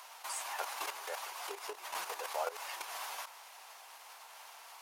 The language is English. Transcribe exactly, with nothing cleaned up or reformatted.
have been replicated in the laboratory.